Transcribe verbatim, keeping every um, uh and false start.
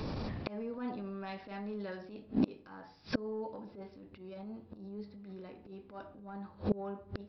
Everyone in my family loves it. They are so obsessed with durian. It used to be like they bought one whole big